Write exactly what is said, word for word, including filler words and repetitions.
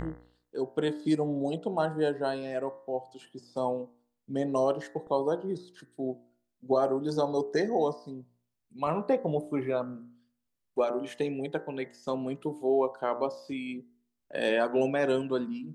eu prefiro muito mais viajar em aeroportos que são menores por causa disso. Tipo, Guarulhos é o meu terror, assim. Mas não tem como fugir a mim. Guarulhos tem muita conexão, muito voo, acaba se é, aglomerando ali.